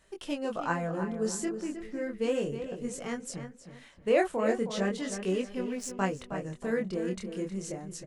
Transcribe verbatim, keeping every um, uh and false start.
The King of Ireland was simply purveyed of his answer. Therefore the judges gave him respite by the third day to give his answer.